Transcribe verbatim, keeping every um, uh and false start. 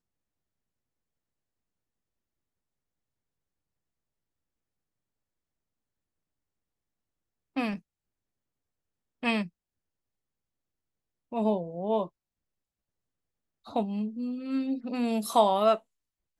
อืมอืมโอ้โหผมอืมอืมขอแบบ